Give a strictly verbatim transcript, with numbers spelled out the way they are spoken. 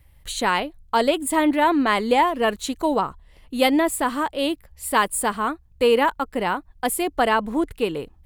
क्षाय Alexandra Malyarchikova यांना सहा एक, सात सहा, तेरा अकरा असे पराभूत केले.